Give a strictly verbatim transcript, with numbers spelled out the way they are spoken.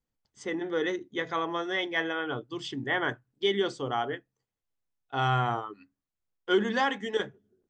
senin böyle yakalamanı engellemen lazım. Dur şimdi hemen. Geliyor soru abi. Ee, Ölüler Günü.